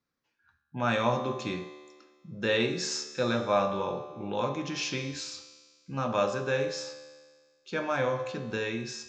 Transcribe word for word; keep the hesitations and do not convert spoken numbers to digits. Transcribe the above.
maior do que dez elevado ao log de x na base dez, que é maior que dez